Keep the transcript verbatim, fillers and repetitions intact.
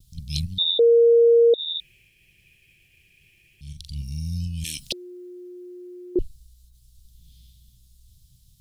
the bottom.